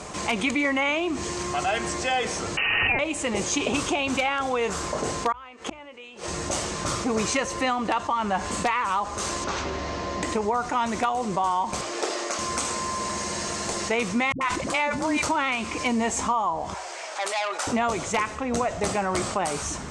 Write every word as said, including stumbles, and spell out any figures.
And give you your name? My name's Jason. Jason, and she, he came down with Brian Kennedy, who we just filmed up on the bow, to work on the Golden Ball. They've mapped every plank in this hull and they know exactly what they're going to replace.